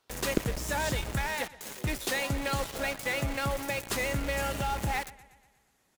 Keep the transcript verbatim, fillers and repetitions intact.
Sonic, this ain't no plane, ain't no make ten mil off hat.